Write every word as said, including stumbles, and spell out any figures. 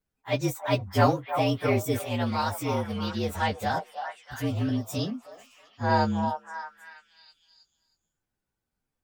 I just, I don't think there's this animosity that the media is hyped up between him and the team. Um,